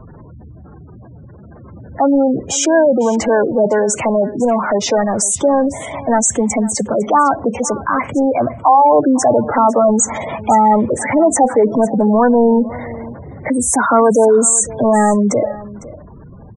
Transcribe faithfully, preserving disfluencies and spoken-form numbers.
I mean, sure, the winter weather is kind of, you know, harsher on our skin, and our skin tends to break out because of acne and all these other problems, and it's kind of tough waking up in the morning because it's the holidays, and